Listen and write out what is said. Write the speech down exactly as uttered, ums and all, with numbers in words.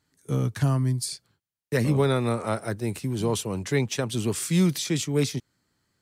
uh, comments. Yeah, he uh, went on, a, I think he was also on Drink Champs. There's a few situations